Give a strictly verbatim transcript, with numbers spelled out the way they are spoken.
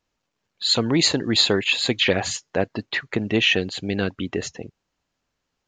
Some recent research suggests that the two conditions may not be distinct.